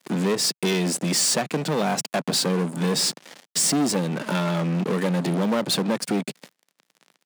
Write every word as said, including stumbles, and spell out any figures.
this is the second to last episode of this season. Um, we're going to do one more episode next week.